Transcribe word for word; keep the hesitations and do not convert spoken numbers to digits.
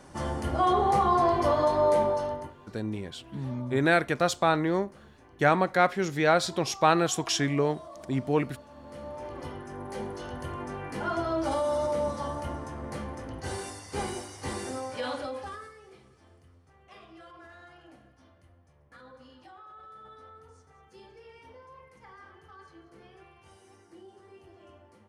Ταινίες. Mm. Είναι αρκετά σπάνιο και άμα κάποιος βιάσει τον σπάνε στο ξύλο, οι υπόλοιποι.